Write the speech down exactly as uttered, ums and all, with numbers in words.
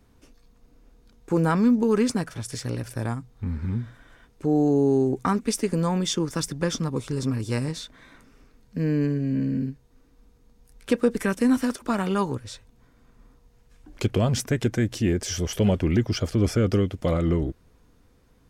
που να μην μπορείς να εκφραστείς ελεύθερα, mm-hmm. που αν πεις τη γνώμη σου θα στην πέσουν από χίλιες μεριές, μ, και που επικρατεί ένα θέατρο παραλόγου, ρε. Και το αν στέκεται εκεί, έτσι, στο στόμα του λύκου, σε αυτό το θέατρο του παραλόγου.